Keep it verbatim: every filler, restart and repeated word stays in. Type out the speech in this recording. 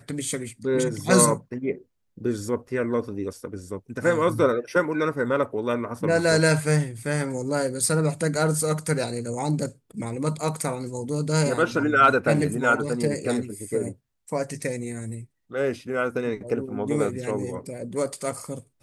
مش مش مش هتلاحظها. بالظبط هي بالظبط هي اللقطه دي يا اسطى، بالظبط انت فاهم قصدي، انا مش فاهم اقول اللي انا فاهمها لك والله اللي حصل لا لا بالظبط. لا، فاهم فاهم والله، بس انا محتاج ارز اكتر يعني، لو عندك معلومات اكتر عن الموضوع ده يا باشا يعني لينا قعده تانيه، نتكلم في لينا قعده موضوع تانيه تاني نتكلم يعني، في الحكايه في دي. في وقت تاني يعني. ماشي، لينا قعده تانيه نتكلم في الموضوع ده ان شاء يعني انت الله. الوقت اتأخر.